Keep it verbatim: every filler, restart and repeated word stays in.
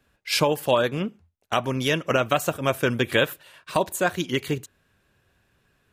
Show folgen, abonnieren oder was auch immer für ein Begriff. Hauptsache, ihr kriegt